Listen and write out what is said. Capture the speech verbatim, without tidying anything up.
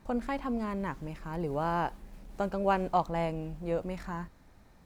คนไข้ทำงานหนักไหมคะหรือว่าตอนกลางวันออกแรงเยอะไหมคะ